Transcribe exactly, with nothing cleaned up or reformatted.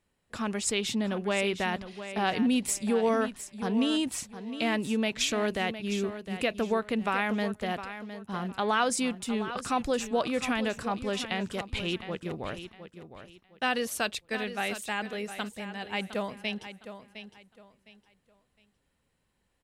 conversation in a way that uh, meets your uh, needs, and you make sure that you, you get the work environment that um, allows you to accomplish what you're trying to accomplish and get paid what you're worth. That is such good advice. Sadly, something that I don't think